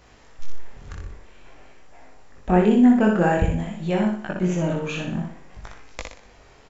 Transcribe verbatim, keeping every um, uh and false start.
полина гагарина я обезоружена